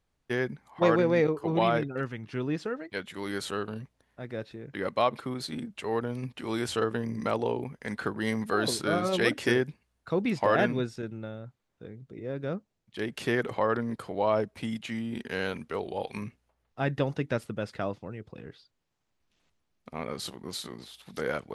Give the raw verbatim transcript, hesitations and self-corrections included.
Kid, Harden, wait, wait, wait. Who do you mean Kawhi. Irving? Julius Irving? Yeah, Julius Erving. I got you. You got Bob Cousy, Jordan, Julius Erving, Melo, and Kareem Oh, versus uh, J what is it? Kidd, Kobe's dad Harden, was in uh thing, but yeah, go. J Kidd, Harden, Kawhi, P G, and Bill Walton. I don't think that's the best California players. Uh, that's, this is what they have